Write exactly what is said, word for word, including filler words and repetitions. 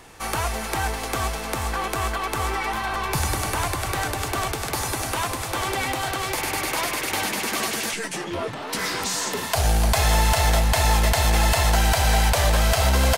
Kick it like this.